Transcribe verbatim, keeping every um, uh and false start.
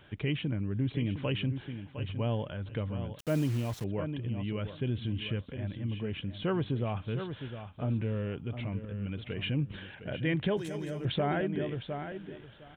and reducing inflation, as well as government spending. He also worked in the U S Citizenship and Immigration Services Office under the Trump administration. Uh, Dan Kilby on the other side.